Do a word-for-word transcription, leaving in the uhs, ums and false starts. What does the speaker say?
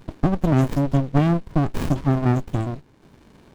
organizing the Round Rock Sahara Marathon.